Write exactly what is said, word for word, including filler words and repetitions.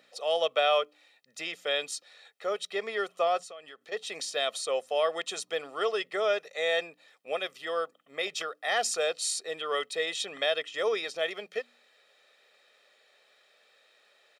It's all about defense. Coach, give me your thoughts on your pitching staff so far, which has been really good, and one of your major assets in your rotation, Maddox Yohe, is not even pitching.